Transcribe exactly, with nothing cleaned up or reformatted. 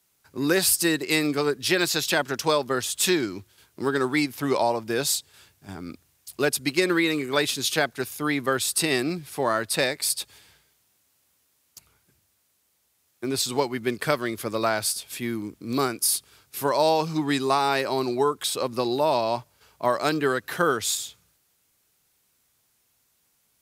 listed in Genesis chapter twelve, verse two. And we're going to read through all of this. Um, let's begin reading Galatians chapter three, verse ten for our text. And this is what we've been covering for the last few months. For all who rely on works of the law are under a curse.